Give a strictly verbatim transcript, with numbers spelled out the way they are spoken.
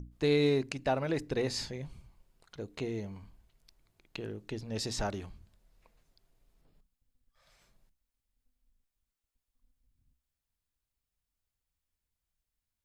de quitarme el estrés, ¿sí? Creo que, creo que es necesario.